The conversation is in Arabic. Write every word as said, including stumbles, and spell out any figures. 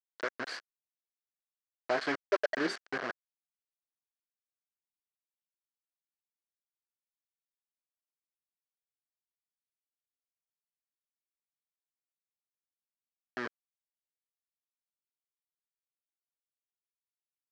بس عشان كده لسه